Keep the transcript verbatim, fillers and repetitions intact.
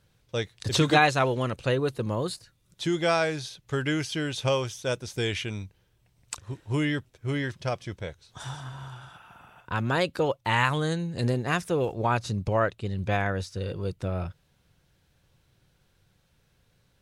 Like the two guys could, I would want to play with the most. Two guys, producers, hosts at the station. Who, who are your who are your top two picks? I might go Alan, and then after watching Bart get embarrassed with uh,